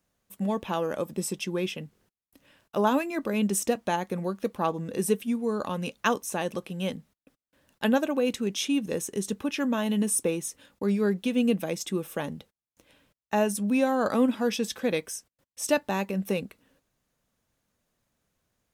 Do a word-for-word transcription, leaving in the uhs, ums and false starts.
more power over the situation. Allowing your brain to step back and work the problem as if you were on the outside looking in. Another way to achieve this is to put your mind in a space where you are giving advice to a friend. As we are our own harshest critics, step back and think,